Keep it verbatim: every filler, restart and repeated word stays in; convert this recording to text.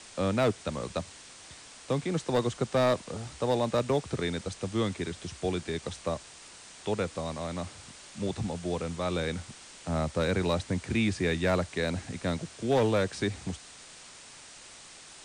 ö, näyttämöltä. Tämä on kiinnostavaa, koska tämä, tavallaan tämä doktriini tästä vyönkiristyspolitiikasta todetaan aina muutaman vuoden välein ää, tai erilaisten kriisien jälkeen ikään kuin kuolleeksi. Musta